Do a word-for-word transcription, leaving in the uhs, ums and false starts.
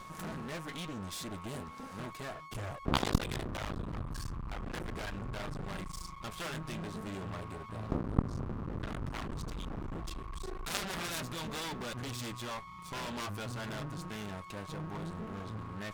I'm never eating this shit again. No cap. Cap. I guess I get a thousand likes. I've never gotten a thousand likes. I'm starting to think this video might get a thousand likes. And I promise to eat more chips. I don't know how that's gonna go, but I appreciate y'all. Follow my fest. I know this thing. I'll catch y'all boys and girls in the next.